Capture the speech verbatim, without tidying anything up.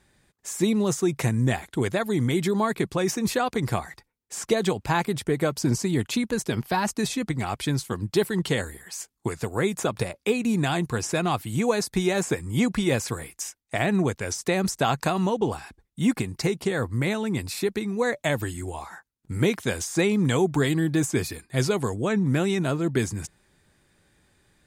Seamlessly connect with every major marketplace and shopping cart. Schedule package pickups and see your cheapest and fastest shipping options from different carriers, with rates up to eighty-nine percent off U S P S and U P S rates. And with the Stamps dot com mobile app, you can take care of mailing and shipping wherever you are. Make the same no-brainer decision as over one million other businesses.